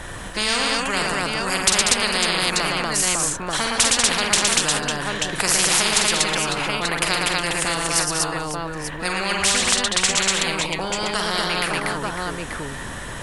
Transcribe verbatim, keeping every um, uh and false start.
The old brother who had taken the name of Monks hunted and hunted for them because he hated all of them on account of their father's will, then wanted to do him all the harm he could.